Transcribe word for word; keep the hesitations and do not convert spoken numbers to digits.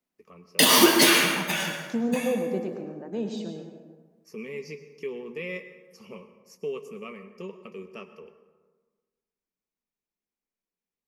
って感じだった。実況の方も出てくるんだね、一緒に。そう、名実況でそのスポーツの場面とあと歌と